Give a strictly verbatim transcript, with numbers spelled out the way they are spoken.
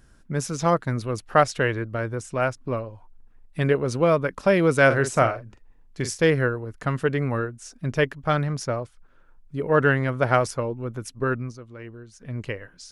Missus Hawkins was prostrated by this last blow, and it was well that Clay was at her side, to stay her with comforting words, and take upon himself the ordering of the household with its burdens of labors and cares.